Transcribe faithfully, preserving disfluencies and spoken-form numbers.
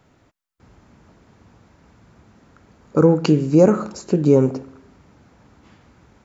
руки вверх студент